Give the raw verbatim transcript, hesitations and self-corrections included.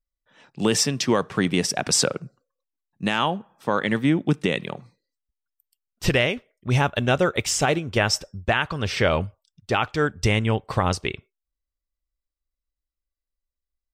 Listen to our previous episode. Now for our interview with Daniel. Today, we have another exciting guest back on the show, Doctor Daniel Crosby.